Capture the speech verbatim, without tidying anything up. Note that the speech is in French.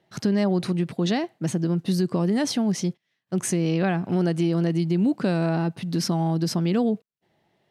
partenaires autour du projet, bah, ça demande plus de coordination aussi. Donc c'est, voilà, on a des, on a des, des MOOC à plus de deux cents mille euros.